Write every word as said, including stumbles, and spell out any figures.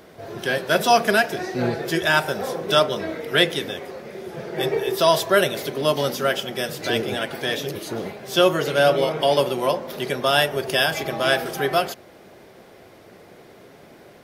Okay, that's all connected mm. to Athens, Dublin, Reykjavik. And it's all spreading. It's the global insurrection against banking occupation. Absolutely. Silver is available all over the world. You can buy it with cash. You can buy it for three bucks.